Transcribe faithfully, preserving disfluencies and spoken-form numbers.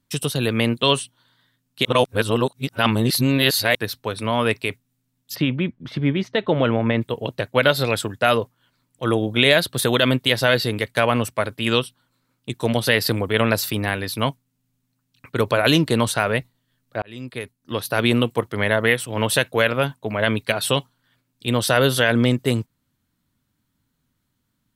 estos elementos que después, ¿no? De que si, vi, si viviste como el momento o te acuerdas el resultado o lo googleas, pues seguramente ya sabes en qué acaban los partidos y cómo se desenvolvieron las finales, ¿no? Pero para alguien que no sabe, para alguien que lo está viendo por primera vez o no se acuerda, como era mi caso, y no sabes realmente en